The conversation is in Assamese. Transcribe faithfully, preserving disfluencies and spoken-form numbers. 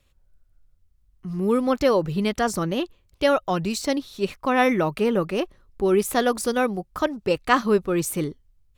মোৰ মতে অভিনেতাজনে তেওঁৰ অডিশ্যন শেষ কৰাৰ লগে লগে পৰিচালকজনৰ মুখখন বেঁকা হৈ পৰিছিল।